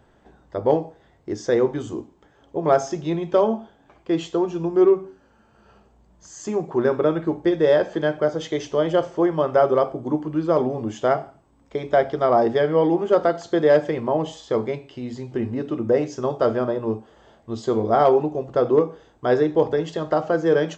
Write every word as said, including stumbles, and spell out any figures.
Tá bom? Esse aí é o bizu. Vamos lá, seguindo então, questão de número cinco. Lembrando que o P D F, né, com essas questões já foi mandado lá para o grupo dos alunos, tá? Quem está aqui na live é meu aluno, já está com esse P D F em mãos. Se alguém quis imprimir, tudo bem. Se não está vendo aí no, no celular ou no computador. Mas é importante tentar fazer antes